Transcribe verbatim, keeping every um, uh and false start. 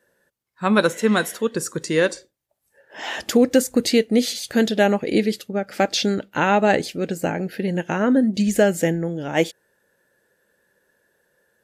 Haben wir das Thema als tot diskutiert? Tot diskutiert nicht, ich könnte da noch ewig drüber quatschen, aber ich würde sagen, für den Rahmen dieser Sendung reicht